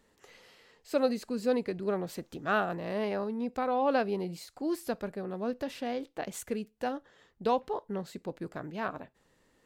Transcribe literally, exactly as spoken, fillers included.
Sono discussioni che durano settimane, eh? Ogni parola viene discussa perché una volta scelta e scritta, dopo non si può più cambiare.